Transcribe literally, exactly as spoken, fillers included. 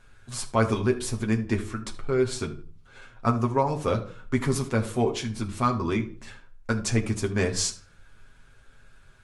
by the lips of an indifferent person, and the rather because of their fortunes and family, and take it amiss,